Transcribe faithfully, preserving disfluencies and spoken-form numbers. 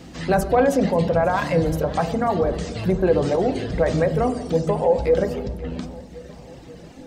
las cuales encontrará en nuestra página web doble u doble u doble u punto red metro punto org.